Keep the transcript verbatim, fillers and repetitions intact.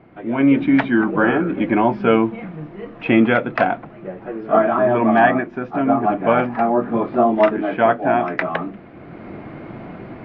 When you choose your brand, you can also change out the tap. All right, I have a little magnet system with a bud, shock top.